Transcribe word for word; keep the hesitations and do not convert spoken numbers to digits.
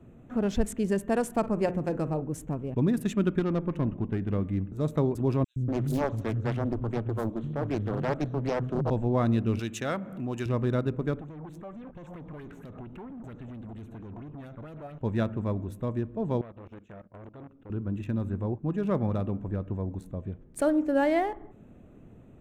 Choroszewski ze Starostwa Powiatowego w Augustowie. Bo my jesteśmy dopiero na początku tej drogi. Został złożony wniosek Zarządu Powiatu w Augustowie do Rady Powiatu o powołanie do życia Młodzieżowej Rady Powiatu w Augustowie. Powstał projekt statutu. Za tydzień dwudziestego grudnia Rada Powiatu w Augustowie powoła do życia organ, który będzie się nazywał Młodzieżową Radą Powiatu w Augustowie. Co mi to daje?